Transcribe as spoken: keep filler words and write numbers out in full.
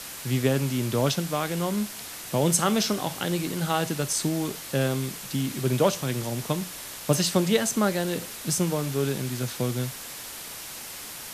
Wie werden die in Deutschland wahrgenommen? Bei uns haben wir schon auch einige Inhalte dazu, ähm, die über den deutschsprachigen Raum kommen. Was ich von dir erstmal gerne wissen wollen würde in dieser Folge: